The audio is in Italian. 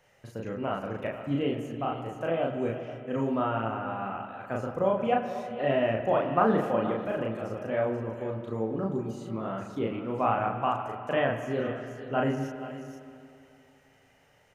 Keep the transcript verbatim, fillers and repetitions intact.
questa giornata, perché Firenze batte tre a due Roma a casa propria, eh, poi Valle Foglia perde in casa tre a uno contro una buonissima Chieri, Novara batte tre a zero la Resistenza.